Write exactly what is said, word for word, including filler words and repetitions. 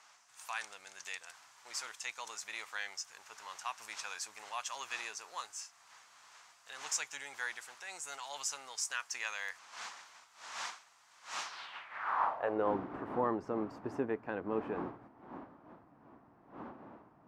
find them in the data. We sort of take all those video frames and put them on top of each other so we can watch all the videos at once. And it looks like they're doing very different things, then all of a sudden they'll snap together. And they'll perform some specific kind of motion.